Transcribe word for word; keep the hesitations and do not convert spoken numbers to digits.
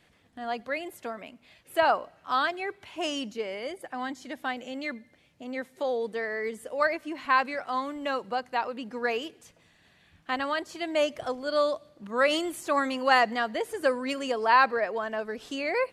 And I like brainstorming. So on your pages, I want you to find in your in your folders, or if you have your own notebook, that would be great. And I want you to make a little brainstorming web. Now, this is a really elaborate one over here.